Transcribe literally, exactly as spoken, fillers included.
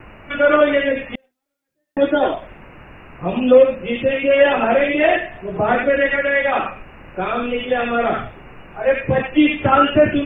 करो ये तो हम लोग जीतेंगे या हारेंगे वो बाद में देखा जाएगा। काम नहीं किया हमारा। अरे पच्चीस साल से